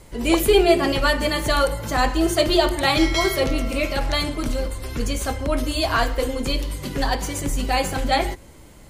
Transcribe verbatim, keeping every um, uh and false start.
दिल से मैं धन्यवाद देना चाहती हूँ सभी अपलाइन को, सभी ग्रेट अपलाइन को जो मुझे सपोर्ट दिए, आज तक मुझे इतना अच्छे से सिखाए समझाए।